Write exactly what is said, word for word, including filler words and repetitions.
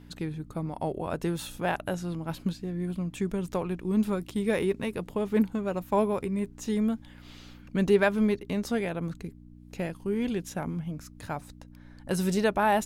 måske hvis vi kommer over. Og det er jo svært, altså som Rasmus siger, vi er jo sådan nogle typer, der står lidt udenfor og kigger ind, ikke? Og prøver at finde ud af, hvad der foregår inde i teamet. Men det er i hvert fald mit indtryk, at der måske kan ryge lidt sammenhængskraft. Altså fordi der bare er